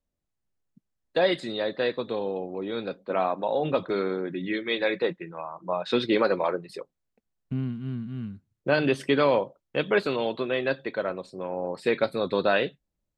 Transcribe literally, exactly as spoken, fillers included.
第一にやりたいことを言うんだったら、まあ音楽で有名になりたいっていうのは、まあ正直今でもあるんですよ。うんうんなんですけど、やっぱりその大人になってからのその生活の土台、